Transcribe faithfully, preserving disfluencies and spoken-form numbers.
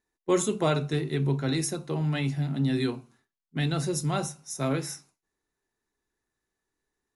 Por su parte, el vocalista Tom Meighan añadió: "Menos es más, ¿sabes?